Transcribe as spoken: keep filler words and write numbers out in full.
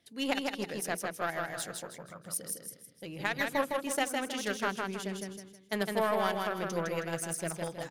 We have to keep it separate for I R S reporting purposes. So you have your four fifty-seven, which is your contribution, and the four oh one for a majority of us is going to hold that.